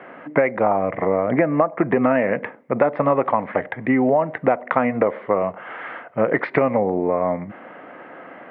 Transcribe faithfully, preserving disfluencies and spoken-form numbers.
peg our, uh, again, not to deny it, but that's another conflict. Do you want that kind of uh, uh, external um,